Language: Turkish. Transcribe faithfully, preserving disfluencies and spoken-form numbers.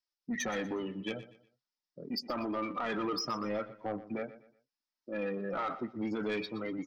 üç ay boyunca. İstanbul'dan ayrılırsam eğer komple e, artık vizede yaşamayı